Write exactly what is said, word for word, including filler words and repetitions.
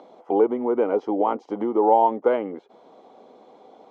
living within us who wants to do the wrong things.